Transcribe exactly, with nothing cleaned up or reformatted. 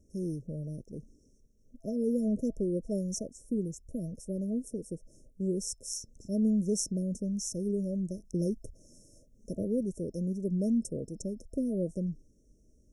he more likely. Our young couple were playing such foolish pranks, running all sorts of risks, climbing this mountain, sailing on that lake, that I really thought they needed a mentor to take care of them.